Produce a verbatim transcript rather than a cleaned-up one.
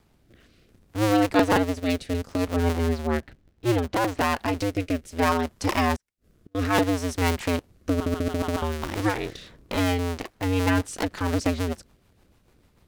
He goes out of his way to include women in his work, you know, does that, I do think it's valid to ask, well, how does this man treat blah, blah, blah, blah, blah, blah. Right. And, I mean, that's a conversation that's